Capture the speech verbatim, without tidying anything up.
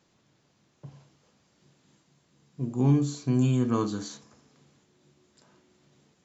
guns n' roses